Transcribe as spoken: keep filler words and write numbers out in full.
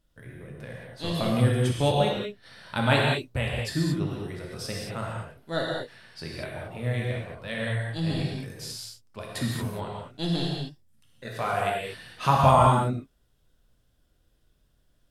right there. So mm-hmm. if I'm near Chipotle, I might bang two deliveries at the same time. Right, right. So you got one here, you got one there, mm-hmm. and it's like two for one. Mm-hmm. If I hop on